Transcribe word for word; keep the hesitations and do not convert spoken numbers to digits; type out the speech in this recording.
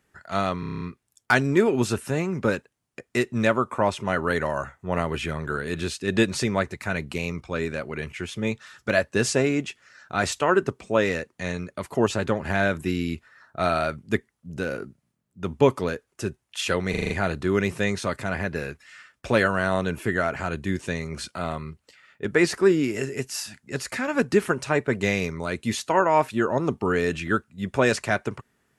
Um, I knew it was a thing, but it never crossed my radar when I was younger. It just, it didn't seem like the kind of gameplay that would interest me. But at this age, I started to play it. And of course I don't have the, uh, the, the, the booklet to show me how to do anything. So I kind of had to play around and figure out how to do things. Um, it basically, it's, it's kind of a different type of game. Like you start off, you're on the bridge, you're, you play as Captain